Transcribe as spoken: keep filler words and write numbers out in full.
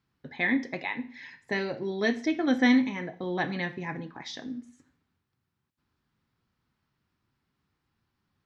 the parent again. So let's take a listen and let me know if you have any questions.